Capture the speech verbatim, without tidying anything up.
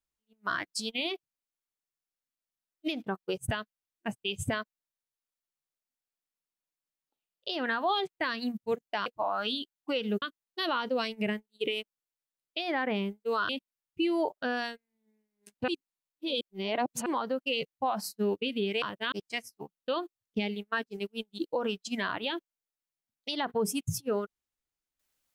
l'immagine dentro a questa, la stessa. E una volta importata poi quello la vado a ingrandire e la rendo anche più ehm, in modo che posso vedere che c'è sotto, che è l'immagine quindi originaria, e la posizione